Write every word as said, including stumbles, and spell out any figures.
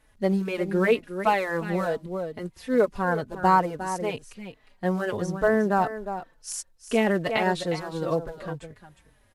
Then he made a great fire of wood, and threw upon it the body of the snake, and when it was burned up, scattered the ashes over the open country.